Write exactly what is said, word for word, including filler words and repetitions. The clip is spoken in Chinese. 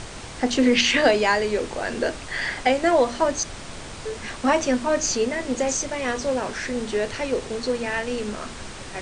它确实是和压力有关的。哎，那我好奇，我还挺好奇，那你在西班牙做老师，你觉得他有工作压力吗？